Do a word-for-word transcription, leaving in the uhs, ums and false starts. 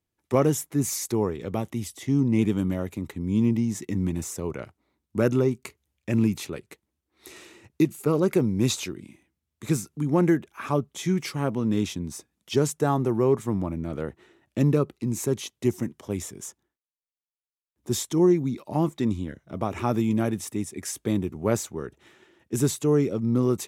brought us this story about these two Native American communities in Minnesota, Red Lake and Leech Lake. It felt like a mystery because we wondered how two tribal nations just down the road from one another end up in such different places. The story we often hear about how the United States expanded westward is a story of military